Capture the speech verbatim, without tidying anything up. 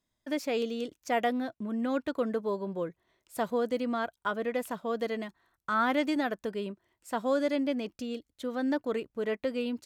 ശൈലിയിൽ ചടങ്ങ് മുന്നോട്ടു കൊണ്ടുപോകുമ്പോൾ സഹോദരിമാർ അവരുടെ സഹോദരന് ആരതി നടത്തുകയും സഹോദരന്റെ നെറ്റിയിൽ ചുവന്ന കുറി പുരട്ടുകയും